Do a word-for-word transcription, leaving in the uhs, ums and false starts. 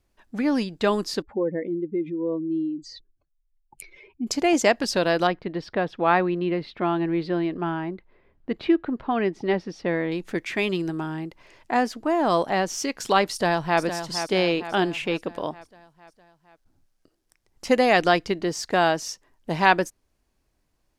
really don't support our individual needs. In today's episode, I'd like to discuss why we need a strong and resilient mind, the two components necessary for training the mind, as well as six lifestyle habits to stay unshakable. Today, I'd like to discuss the habits